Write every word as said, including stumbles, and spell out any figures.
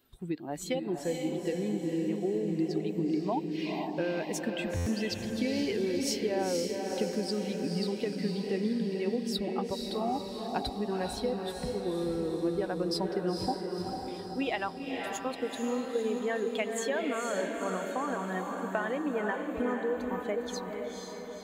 trouver dans l'assiette, donc ça va être des vitamines, des minéraux ou des oligo-éléments. Euh, est-ce que tu peux nous expliquer euh, s'il y a euh, quelques, oli- disons, quelques vitamines ou minéraux qui sont importants à trouver dans l'assiette pour euh, on va dire, la bonne santé de l'enfant ? Oui, alors je pense que tout le monde connaît bien le calcium hein, pour l'enfant, on en a beaucoup parlé, mais il y en a plein d'autres en fait qui sont